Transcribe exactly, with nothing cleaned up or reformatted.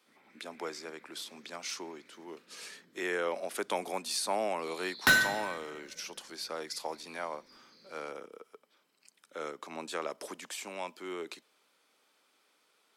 bien boisé avec le son bien chaud et tout. Et euh, en fait, en grandissant, en le réécoutant, euh, j'ai toujours trouvé ça extraordinaire. Euh, euh, comment dire, la production un peu qui